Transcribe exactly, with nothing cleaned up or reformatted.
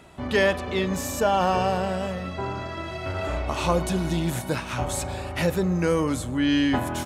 Get inside. Hard to leave the house. Heaven knows we've